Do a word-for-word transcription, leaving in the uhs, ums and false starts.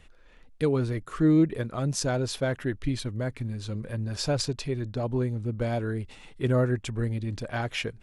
It was a crude and unsatisfactory piece of mechanism and necessitated doubling of the battery in order to bring it into action.